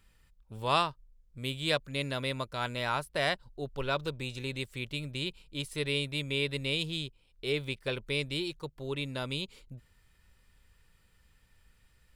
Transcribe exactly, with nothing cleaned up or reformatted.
वाह्! मिगी अपने नमें मकानै आस्तै उपलब्ध बिजली दी फिटिंग दी इस रेंज दी मेद नेईं ही। एह् विकल्पें दी इक पूरी नमीं दुनिया खोह्‌ल्ली दिंदा ऐ।